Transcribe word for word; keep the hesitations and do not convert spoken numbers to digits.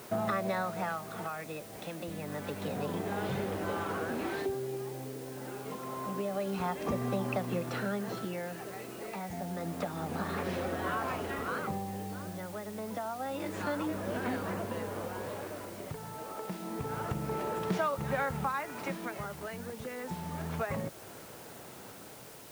I know how hard it can be in the beginning. You really have to think of your time here as a mandala. You know what a mandala is, honey? So there are five different love languages, but